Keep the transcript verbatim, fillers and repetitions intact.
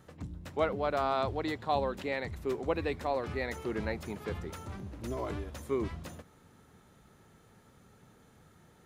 What what uh what do you call organic food? What did they call organic food in nineteen fifty? No idea. Food.